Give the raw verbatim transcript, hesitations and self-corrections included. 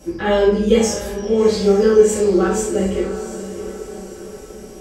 And yes, of course, journalism was like a